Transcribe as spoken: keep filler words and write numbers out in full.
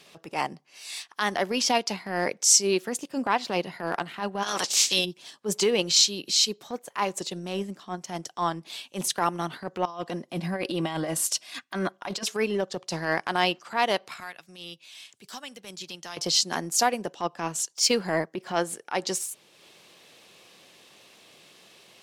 up again. And I reached out to her to firstly congratulate her on how well that she was doing. She she puts out such amazing content on Instagram and on her blog and in her email list. And I just really looked up to her, and I credit part of me becoming the binge eating dietitian and starting the podcast to her, because I just